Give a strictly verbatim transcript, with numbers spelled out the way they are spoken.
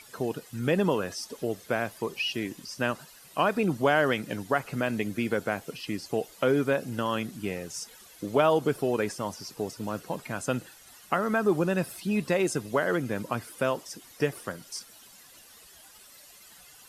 called Minimalist or Barefoot shoes. Now, I've been wearing and recommending Vivo Barefoot shoes for over nine years, well before they started supporting my podcast. And I remember within a few days of wearing them, I felt different.